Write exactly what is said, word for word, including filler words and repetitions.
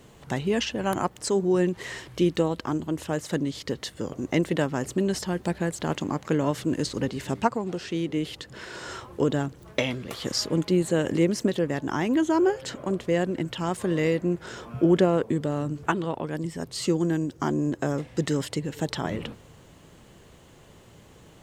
bei Herstellern abzuholen, die dort anderenfalls vernichtet würden. Entweder weil das Mindesthaltbarkeitsdatum abgelaufen ist oder die Verpackung beschädigt oder Ähnliches. Und diese Lebensmittel werden eingesammelt und werden in Tafelläden oder über andere Organisationen an äh, Bedürftige verteilt.